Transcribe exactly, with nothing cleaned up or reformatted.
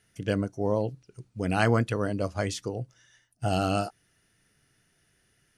academic world when I went to Randolph High School. Uh,